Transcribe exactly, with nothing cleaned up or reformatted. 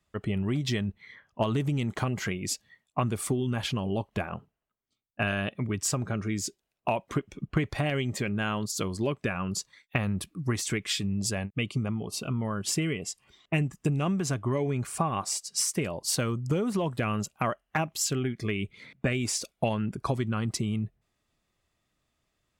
European region are living in countries under full national lockdown, uh, with some countries are pre- preparing to announce those lockdowns and restrictions and making them more, more serious. And the numbers are growing fast still. So those lockdowns are absolutely based on the covid nineteen